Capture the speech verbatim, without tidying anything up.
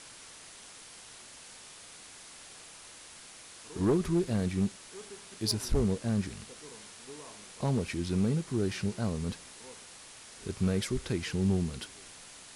Rotary engine is a thermal engine. Armature is the main operational element that makes rotational movement.